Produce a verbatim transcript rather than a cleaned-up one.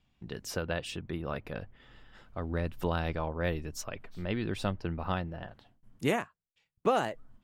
it. So that should be like a, a red flag already. That's like, maybe there's something behind that. Yeah. But